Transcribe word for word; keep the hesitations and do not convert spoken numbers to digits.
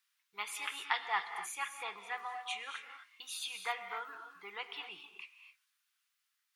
La série adapte certaines aventures issues d'albums de Lucky Luke.